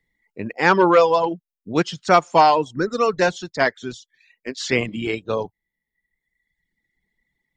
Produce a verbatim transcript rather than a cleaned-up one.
in Amarillo, Wichita Falls, Midland, Odessa, Texas, and San Diego.